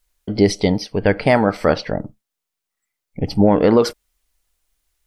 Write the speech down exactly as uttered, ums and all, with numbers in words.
distance with our camera frustum. It's more, it looks